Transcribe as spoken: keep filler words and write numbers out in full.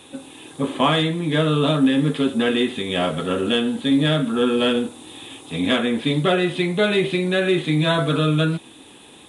A fine girl, her name it was Nelly, sing Aberlin, sing Aberlin. Sing herring, sing belly, sing belly, sing Nelly, sing Aberlin.